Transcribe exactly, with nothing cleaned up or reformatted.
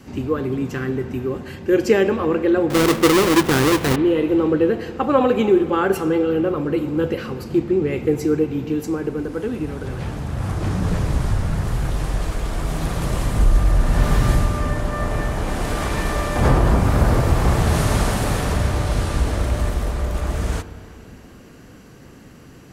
എത്തിക്കുക അല്ലെങ്കിൽ ഈ ചാനൽ എത്തിക്കുക. തീർച്ചയായിട്ടും അവർക്കെല്ലാം ഉപകാരപ്പെടുന്ന ഒരു ചാനൽ തന്നെയായിരിക്കും നമ്മുടേത്. അപ്പോൾ നമ്മൾക്ക് ഇനി ഒരുപാട് സമയം കളയേണ്ട നമ്മുടെ ഇന്നത്തെ ഹൗസ് കീപ്പിംഗ് വേക്കൻസിയുടെ ഡീറ്റെയിൽസുമായിട്ട് ബന്ധപ്പെട്ട വീഡിയോയിലോട്ട് കാണാം.